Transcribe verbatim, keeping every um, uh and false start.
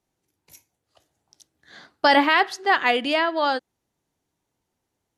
Perhaps the idea was